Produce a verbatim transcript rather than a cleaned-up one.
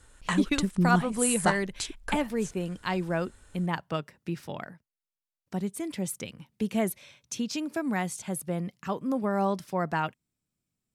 Out You've probably heard everything I wrote in that book before. But it's interesting because Teaching from Rest has been out in the world for about